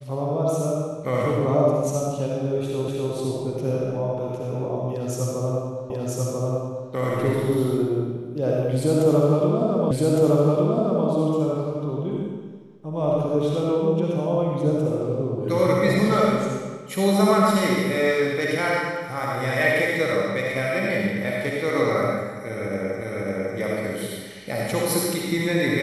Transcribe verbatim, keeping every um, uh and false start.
falan varsa evet. Çok rahat insan kendini işte o, işte o sohbete, muhabbete, o ambiyansa falan, ambiyansa falan evet. Çok e, yani güzel tarafları var ama güzel tarafları var ama zor tarafları da oluyor. Ama arkadaşlar olunca tamamen güzel tarafları oluyor. Doğru. Biz bunu çoğu zaman şey e, bekar hani yani erkekler olarak bekar demeyelim erkekler olarak e, e, yapıyoruz. Yani çok sık gittiğimde değil.